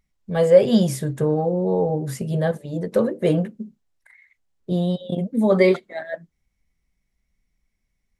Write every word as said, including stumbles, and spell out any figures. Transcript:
Mas é isso, tô seguindo a vida, tô vivendo e não vou deixar.